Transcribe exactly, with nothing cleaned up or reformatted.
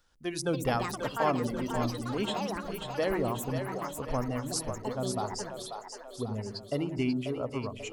There's no doubt that farmers respond to nations very often upon their respective ambassadors when there is any danger of eruption.